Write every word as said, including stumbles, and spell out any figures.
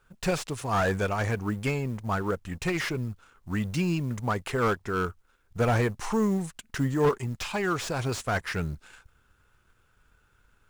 testify that I had regained my reputation, redeemed my character, that I had proved to your entire satisfaction